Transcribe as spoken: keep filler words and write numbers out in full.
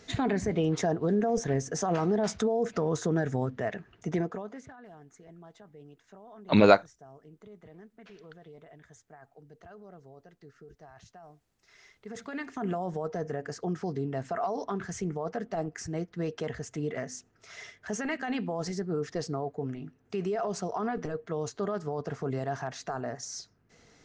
van residensie aan Oendalsrus is al langer as twaalf dae sonder water. Die Demokratiese Alliansie in Matjhabeng het vrae aan die hof gestel en tree dringend met die owerhede in gesprek om betroubare watertoevoer te herstel. Die verskoning van lae waterdruk is onvoldoende, veral aangesien watertanks net twee keer gestuur is. Gesinne kan nie basiese behoeftes nakom nie. Die D A sal aanhou druk plaas totdat water volledig herstel is.